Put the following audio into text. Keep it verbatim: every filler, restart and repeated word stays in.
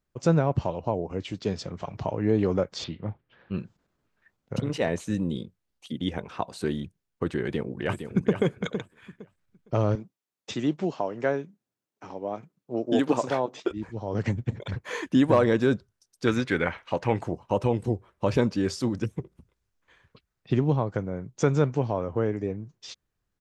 真的要跑的话，我会去健身房跑，因为有冷气嘛。嗯，听起来是你体力很好，所以会觉得有点无聊，有点无聊。呃，体力不好应该好吧？我我不知道体力不好的感觉。体力不好应该就就是觉得好痛苦，好痛苦，好像结束这样。体力不好可能真正不好的会连